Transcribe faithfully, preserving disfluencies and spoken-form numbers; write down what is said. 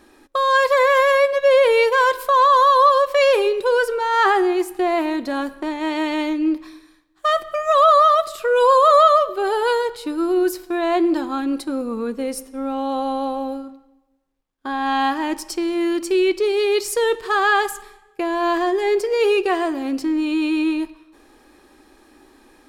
But envy that foul fiend whose malice there doth end hath brought true virtue's friend unto this thrall. At tilt he did surpass gallantly, gallantly,